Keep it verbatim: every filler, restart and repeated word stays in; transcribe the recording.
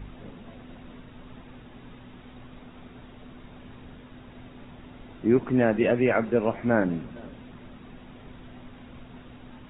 يكنى بأبي عبد الرحمن.